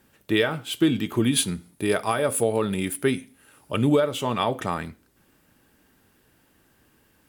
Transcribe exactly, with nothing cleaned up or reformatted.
Det er spillet i kulissen, det er ejerforholdene i F B, og nu er der så en afklaring.